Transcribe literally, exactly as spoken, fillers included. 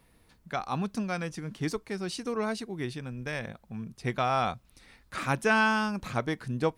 그러니까 아무튼 간에 지금 계속해서 시도를 하시고 계시는데 음, 제가 가장 답에 근접